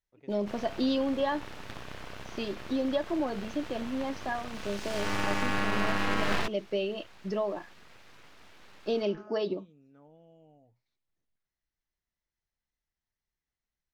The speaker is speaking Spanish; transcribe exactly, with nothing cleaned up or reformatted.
Porque No sí, pasa. Y un día, sí, y un día como dicen que él es muy asado, entonces hacen que uno simplemente le pegue droga en el cuello. ay, no.